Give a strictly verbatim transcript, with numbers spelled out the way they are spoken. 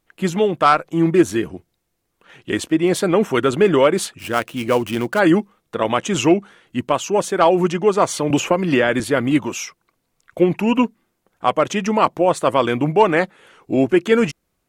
quis montar em um bezerro. E a experiência não foi das melhores, já que Galdino caiu, traumatizou e passou a ser alvo de gozação dos familiares e amigos. Contudo, a partir de uma aposta valendo um boné, o pequeno